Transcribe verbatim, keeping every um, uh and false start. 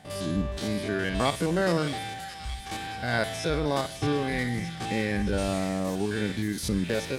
Danger in Rockville, Maryland at Seven Lot Brewing, and uh, we're going to do some guest